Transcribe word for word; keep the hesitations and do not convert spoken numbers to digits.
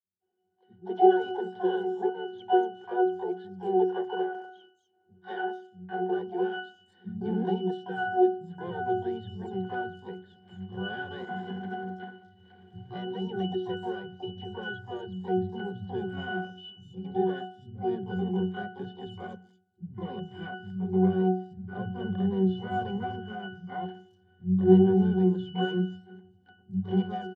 Did you know you can turn wooden spring clouds pigs into crocodiles? How? I'm glad you asked. You need to start with twelve of these wooden clouds pigs. Right there. And then you need to separate each of those clouds pigs into its two halves. You can do that with a little bit of practice just by pulling it half of the way open and then sliding one half off and then removing the spring. And you have